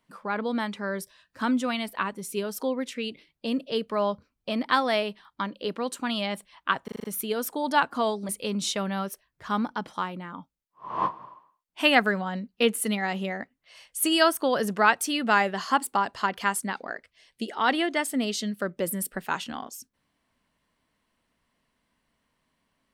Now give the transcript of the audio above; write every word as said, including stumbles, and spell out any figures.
incredible mentors. Come join us at the C E O School Retreat in April in L A on April twentieth at the C E O school dot co. Link in show notes. Come apply now. Hey everyone, it's Suneera here. C E O School is brought to you by the HubSpot Podcast Network, the audio destination for business professionals.